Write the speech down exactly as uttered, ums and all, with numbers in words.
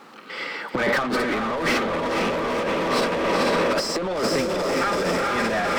When it comes to emotional things, a similar thing will happen in that